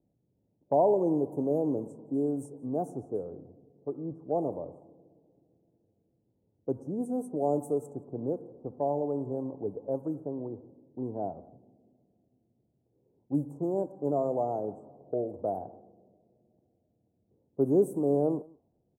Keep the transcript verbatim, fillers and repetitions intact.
Following the commandments is necessary for each one of us. But Jesus wants us to commit to following him with everything we, we have. We can't in our lives hold back. For this man,